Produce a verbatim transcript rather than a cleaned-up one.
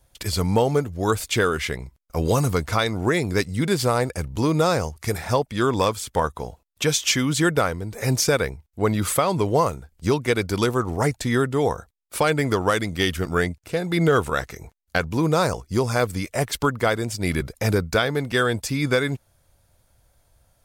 is a moment worth cherishing. A one-of-a-kind ring that you design at Blue Nile can help your love sparkle. Just choose your diamond and setting. When you've found the one, you'll get it delivered right to your door. Finding the right engagement ring can be nerve-wracking. At Blue Nile, you'll have the expert guidance needed and a diamond guarantee that in